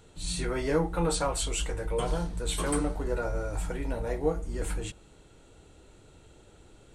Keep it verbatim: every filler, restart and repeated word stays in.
Si veieu que la salsa us queda clara, desfeu una cullerada de farina en aigua i afegiu